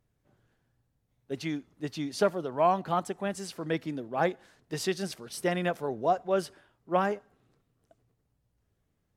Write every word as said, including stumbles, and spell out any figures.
That you, that you suffer the wrong consequences for making the right decisions, for standing up for what was right.